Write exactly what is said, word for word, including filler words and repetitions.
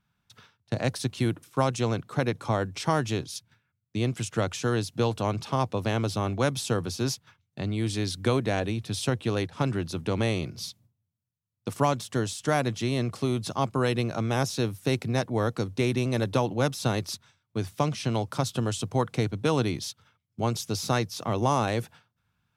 to execute fraudulent credit card charges. The infrastructure is built on top of Amazon Web Services and uses GoDaddy to circulate hundreds of domains. The fraudsters' strategy includes operating a massive fake network of dating and adult websites with functional customer support capabilities. Once the sites are live,